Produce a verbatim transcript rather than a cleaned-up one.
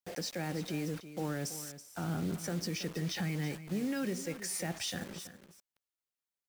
the strategies of forest um, censorship in China, you notice exceptions